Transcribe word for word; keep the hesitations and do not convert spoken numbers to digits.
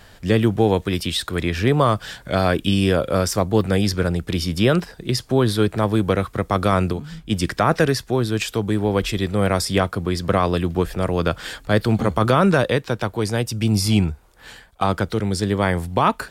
для любого политического режима, и свободно избранный президент использует на выборах пропаганду, и диктатор использует, чтобы его в очередной раз якобы избрала любовь народа. Поэтому пропаганда — это такой, знаете, бензин, который мы заливаем в бак,